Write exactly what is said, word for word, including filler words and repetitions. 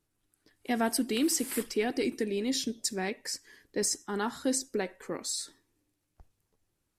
Er war zudem Sekretär des italienischen Zweigs des Anarchist Black Cross.